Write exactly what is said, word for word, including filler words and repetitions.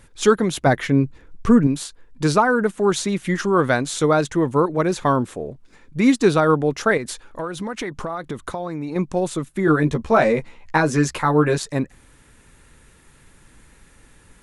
circumspection, prudence, desire to foresee future events so as to avert what is harmful. These desirable traits are as much a product of calling the impulse of fear into play as is cowardice and